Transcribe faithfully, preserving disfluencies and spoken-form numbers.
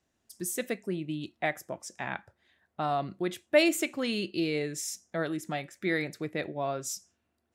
specifically the Xbox app, um, which basically is, or at least my experience with it was,